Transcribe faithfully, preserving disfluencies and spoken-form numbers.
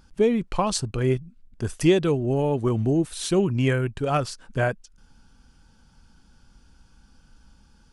Very possibly, the theater wall will move so near to us that